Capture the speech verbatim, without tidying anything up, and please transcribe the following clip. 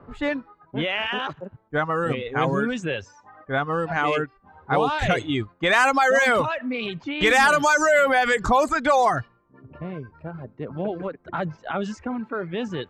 Shin. Yeah. Get out of my room, Wait, Howard. Who is this? Get out of my room, Howard. I will Why? cut you. Get out of my room. Don't cut me, Jesus. Get out of my room, Evan. Close the door. Okay, God. What? What? I, I was just coming for a visit.